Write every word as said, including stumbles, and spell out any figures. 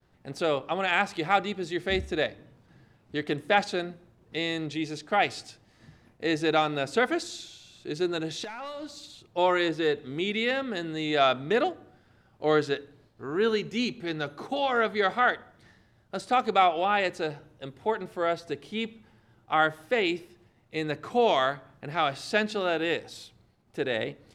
And so I want to ask you, how deep is your faith today? Your confession in Jesus Christ. Is it on the surface? Is it in the shallows? Or is it medium in the uh, middle? Or is it really deep in the core of your heart? Let's talk about why it's uh, important for us to keep our faith in the core and how essential that is today.